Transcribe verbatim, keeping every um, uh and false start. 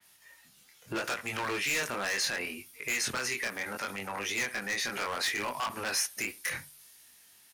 La terminologia de la S I és bàsicament la terminologia que neix en relació amb les T I C.